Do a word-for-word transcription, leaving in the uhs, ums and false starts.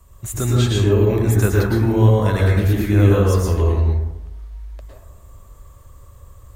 Für den Chirurgen ist der Tumor eine knifflige Herausforderung.